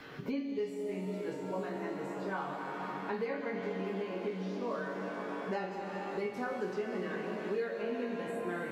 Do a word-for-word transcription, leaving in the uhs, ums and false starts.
did this thing to this woman and this child, and they're going to be making sure that they tell the Gemini, we're ending this marriage.